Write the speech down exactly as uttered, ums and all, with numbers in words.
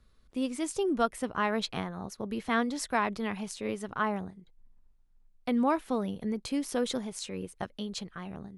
The existing books of Irish annals will be found described in our Histories of Ireland, and more fully in the two social histories of ancient Ireland.